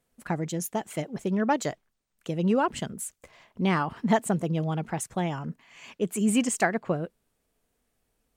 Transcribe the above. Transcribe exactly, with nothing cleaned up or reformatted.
coverages that fit within your budget, giving you options. Now, that's something you'll want to press play on. It's easy to start a quote.